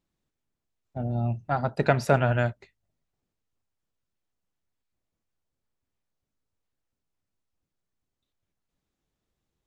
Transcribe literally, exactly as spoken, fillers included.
آه، قعدت كام سنة هناك؟